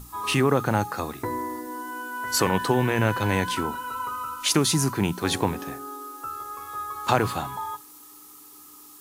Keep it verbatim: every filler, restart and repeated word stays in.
清らかな香り、その透明な輝きをひとしずくに閉じ込めて、パルファム。